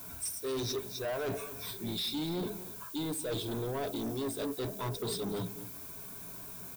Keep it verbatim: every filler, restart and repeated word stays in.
C'est Jared Michi, il s'agenouilla et mit sa tête entre ses mains.